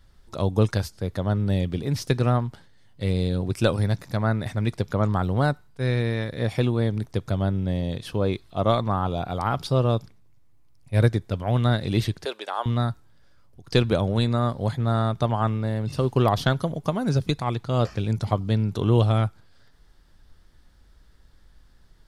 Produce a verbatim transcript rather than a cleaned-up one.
او جولكاست كمان بالانستغرام، وبتلاقوا هناك كمان احنا بنكتب كمان معلومات حلوة، بنكتب كمان شوي آرائنا على ألعاب صارت. يا ريت تتابعونا، الاشي كتير بيدعمنا وكتير بيقوينا، واحنا طبعا بنسوي كله عشانكم. وكمان اذا في تعليقات اللي انتم حابين تقولوها